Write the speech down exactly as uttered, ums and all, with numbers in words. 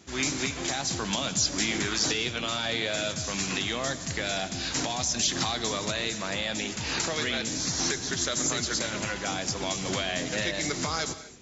We, we cast for months. We, it was Dave and I uh, from New York, uh, Boston, Chicago, L A, Miami. Probably met six or seven hundred, six or seven hundred guys along the way. Picking the five.